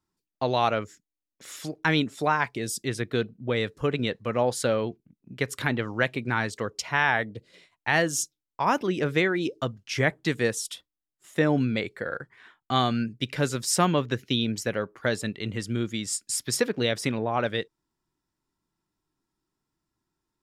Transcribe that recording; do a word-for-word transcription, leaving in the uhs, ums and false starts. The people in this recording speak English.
a lot of, fl- I mean, flack is is a good way of putting it, but also gets kind of recognized or tagged as oddly a very objectivist filmmaker. Um, because of some of the themes that are present in his movies. Specifically, I've seen a lot of it